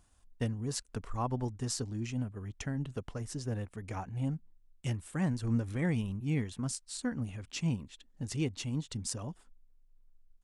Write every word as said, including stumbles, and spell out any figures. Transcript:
than risk the probable disillusion of a return to the places that had forgotten him, and friends whom the varying years must certainly have changed, as he had changed himself?